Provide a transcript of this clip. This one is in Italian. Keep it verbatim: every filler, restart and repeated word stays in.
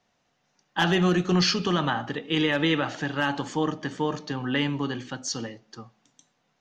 Avevo riconosciuto la madre e le aveva afferrato forte forte un lembo del fazzoletto.